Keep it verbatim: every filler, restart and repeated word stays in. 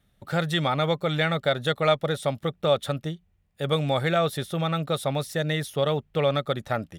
ମୁଖାର୍ଜୀ ମାନବ କଲ୍ୟାଣ କାର୍ଯ୍ୟକଳାପରେ ସମ୍ପୃକ୍ତ ଅଛନ୍ତି ଏବଂ ମହିଳା ଓ ଶିଶୁମାନଙ୍କ ସମସ୍ୟା ନେଇ ସ୍ୱର ଉତ୍ତୋଳନ କରିଥାନ୍ତି ।